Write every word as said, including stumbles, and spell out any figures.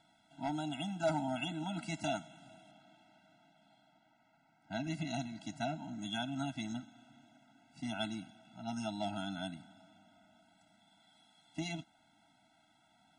ومن عنده علم الكتاب. هذه في أهل الكتاب، ويجعلونها في من؟ في علي رضي الله عن علي. في